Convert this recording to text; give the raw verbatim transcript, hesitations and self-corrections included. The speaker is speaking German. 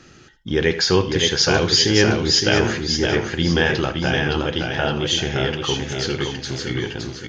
Ihr exotisches Aussehen ist auf ihre primär lateinamerikanische Herkunft zurückzuführen.